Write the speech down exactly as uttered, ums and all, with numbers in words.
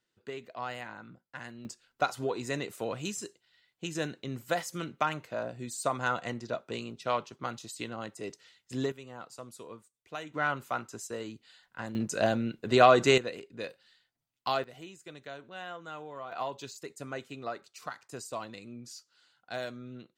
big I am, and that's what he's in it for. He's he's an investment banker who's somehow ended up being in charge of Manchester United. He's living out some sort of playground fantasy, and um, the idea that that either he's going to go, well, no, all right, I'll just stick to making like tractor signings, um,